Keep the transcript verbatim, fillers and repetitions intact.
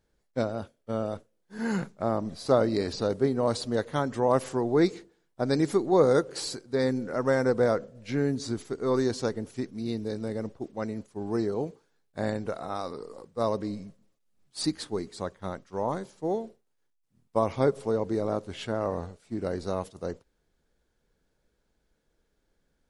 Uh, uh, um, so, yeah, so be nice to me. I can't drive for a week. And then if it works, then around about June's the earliest they can fit me in, then they're going to put one in for real. And uh, that'll be six weeks I can't drive for. But hopefully I'll be allowed to shower a few days after they